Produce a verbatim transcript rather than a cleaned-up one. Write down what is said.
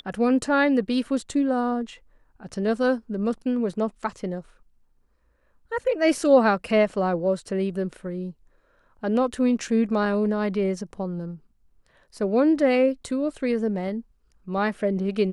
At one time the beef was too large, at another the mutton was not fat enough. I think they saw how careful I was to leave them free, and not to intrude my own ideas upon them. So one day two or three of the men, my friend Higgins